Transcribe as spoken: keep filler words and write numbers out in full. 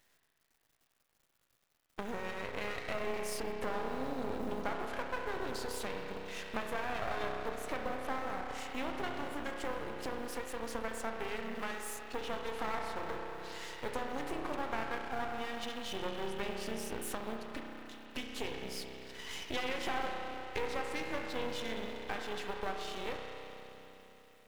É, é, é isso, então não dá para ficar pagando isso sempre. Mas é, por isso que é bom falar. E outra dúvida que eu, que eu não sei se você vai saber, mas que eu já ouvi falar sobre. Eu estou muito incomodada com a minha gengiva, meus dentes são muito pe pequenos. E aí eu já, eu já fiz a, gengi, a gengivoplastia.